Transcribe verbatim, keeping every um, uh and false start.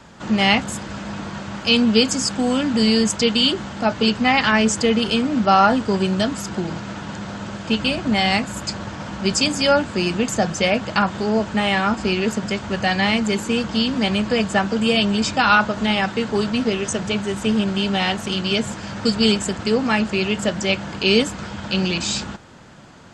Next, in which school do you study? तो आपको लिखना है I study in बाल गोविंदम स्कूल. ठीक है. Next, which is your favourite subject? आपको अपना यहाँ फेवरेट सब्जेक्ट बताना है. जैसे कि मैंने तो एग्जांपल दिया है इंग्लिश का, आप अपना यहाँ पे कोई भी फेवरेट सब्जेक्ट जैसे हिंदी, मैथ्स, ईवीएस कुछ भी लिख सकते हो. My favourite subject is English.